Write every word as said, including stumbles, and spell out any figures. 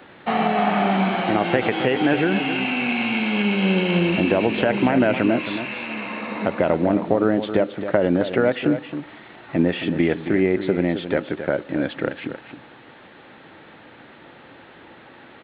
And I'll take a tape measure and double check my measurements. I've got a one quarter inch depth of cut in this direction, and this should be a three eighths of an inch depth of cut in this direction.